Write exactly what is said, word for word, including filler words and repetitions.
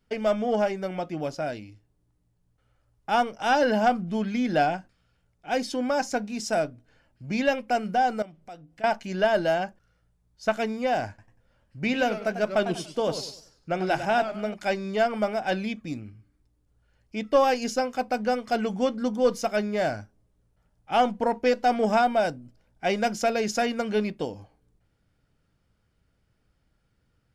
ay mamuhay ng matiwasay. Ang alhamdulillah ay sumasagisag bilang tanda ng pagkakilala sa Kanya bilang tagapanustos ng lahat ng Kanyang mga alipin. Ito ay isang katagang kalugod-lugod sa Kanya. Ang Propeta Muhammad ay nagsalaysay ng ganito: